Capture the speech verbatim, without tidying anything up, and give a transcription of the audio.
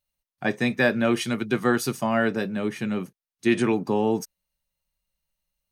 I think that notion of a diversifier, that notion of digital gold,